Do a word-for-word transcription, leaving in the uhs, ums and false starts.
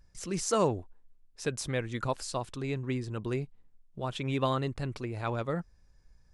"Precisely so," said Smerdyakov softly and reasonably, watching Ivan intently, however.